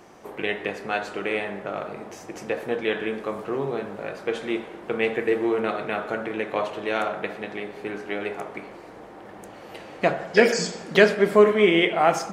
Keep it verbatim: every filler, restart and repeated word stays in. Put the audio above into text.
Played Test match today, and uh, it's it's definitely a dream come true, and uh, especially to make a debut in a, in a country like Australia, definitely feels really happy. Yeah, just just before we ask